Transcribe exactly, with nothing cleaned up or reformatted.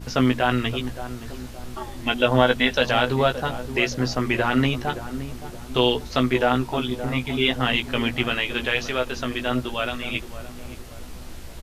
संविधान नहीं था, मतलब हमारा देश आज़ाद हुआ था, देश में संविधान नहीं था, तो संविधान को लिखने के लिए हाँ एक कमेटी बनाएगी, तो जाहिर सी बात है संविधान दोबारा नहीं लिख